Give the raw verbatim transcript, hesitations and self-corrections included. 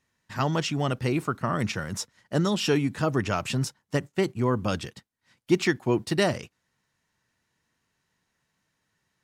how much you want to pay for car insurance, and they'll show you coverage options that fit your budget. Get your quote today